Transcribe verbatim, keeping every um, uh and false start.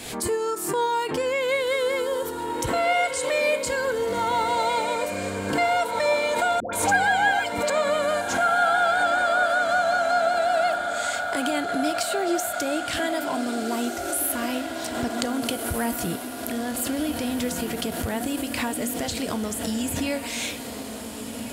to forgive. Teach me to love. Give me the strength to try. Again, make sure you stay kind of on the light side, but don't get breathy. And that's really dangerous here to get breathy, because especially on those E's here,